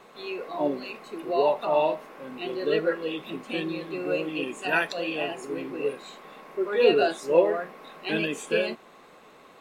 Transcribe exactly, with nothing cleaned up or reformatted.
you only to walk off and deliberately continue doing exactly as we wish. Forgive us, Lord, and extend